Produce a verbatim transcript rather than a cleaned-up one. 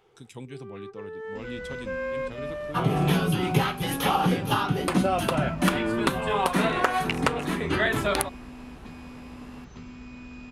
그 경주에서 멀리 떨어진 멀리 쳐진 게임. 자 그래서 그